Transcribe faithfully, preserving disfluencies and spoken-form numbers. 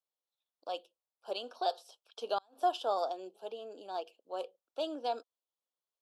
like putting clips to go on social and putting, you know, like what things they're